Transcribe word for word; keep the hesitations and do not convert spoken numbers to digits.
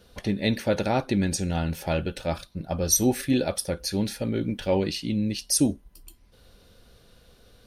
den n-quadrat-dimensionalen Fall betrachten, aber so viel Abstraktionsvermögen traue ich ihnen nicht zu.